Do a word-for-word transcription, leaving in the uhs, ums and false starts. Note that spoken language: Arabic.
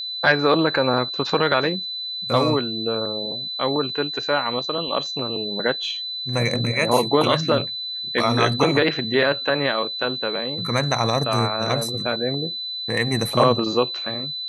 عايز اقول لك انا كنت بتفرج عليه. اه. اول اول تلت ساعه مثلا ارسنال ما جاتش. ما ما يعني هو جاتش الجون اصلا، وكمان على الجون ارضها، جاي في الدقيقه الثانيه او الثالثه باين، وكمان ده على ارض بتاع ارسنال. بتاع ديمبلي. فاهمني، ده في اه لندن. بالظبط فاهم.